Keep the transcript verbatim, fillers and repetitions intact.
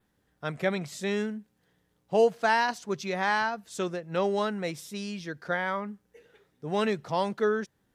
I'm coming soon. Hold fast what you have so that no one may seize your crown. The one who conquers